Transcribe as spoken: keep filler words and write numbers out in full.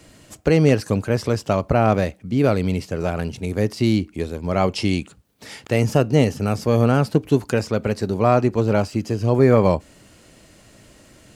V premiérskom kresle stal práve bývalý minister zahraničných vecí Jozef Moravčík. Ten sa dnes na svojho nástupcu v kresle predsedu vlády pozerá síce zhovievavo,